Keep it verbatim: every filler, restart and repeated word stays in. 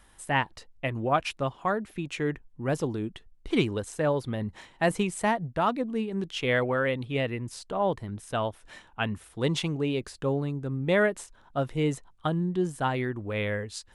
sat and watched the hard-featured, resolute, pitiless salesman as he sat doggedly in the chair wherein he had installed himself, unflinchingly extolling the merits of his undesired wares,